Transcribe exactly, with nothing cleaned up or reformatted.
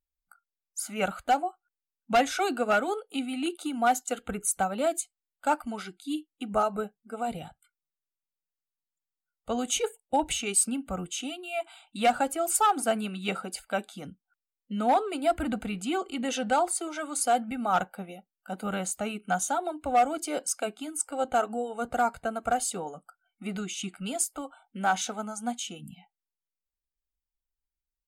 Сверх того, большой говорун и великий мастер представлять, как мужики и бабы говорят. Получив общее с ним поручение, я хотел сам за ним ехать в Кокин, но он меня предупредил и дожидался уже в усадьбе Маркове, которая стоит на самом повороте с Кокинского торгового тракта на проселок, ведущий к месту нашего назначения.